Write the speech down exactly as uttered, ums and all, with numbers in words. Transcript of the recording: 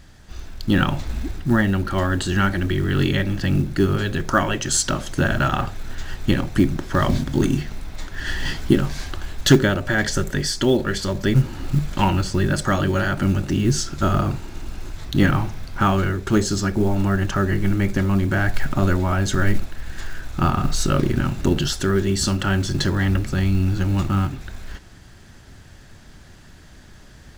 you know, random cards. They're not going to be really anything good. They're probably just stuff that, uh, you know, people probably, you know, took out of packs that they stole or something. Honestly, that's probably what happened with these. Uh, you know, how places like Walmart and Target are going to make their money back otherwise, right? Uh, so, you know, they'll just throw these sometimes into random things and whatnot.